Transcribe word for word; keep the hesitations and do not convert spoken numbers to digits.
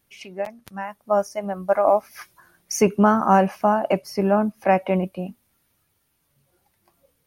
Michigan, Mack was a member of Sigma Alpha Epsilon fraternity.